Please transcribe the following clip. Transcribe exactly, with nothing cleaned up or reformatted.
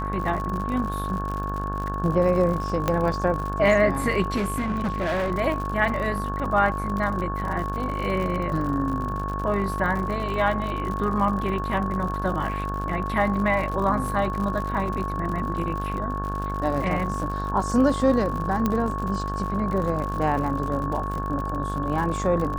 mahvederdim biliyor musun? Gene gene şey, gene başlar bittiniz Evet, yani. e, kesinlikle öyle. Yani özrü kabahatinden beterdi. Ee, Hmm. o yüzden de yani durmam gereken bir nokta var. Yani kendime olan Hmm. saygımı da kaybetmemem gerekiyor. Evet Ee, haklısın. Aslında şöyle ben biraz ilişki tipine göre değerlendiriyorum bu affetme konusunu. Yani şöyle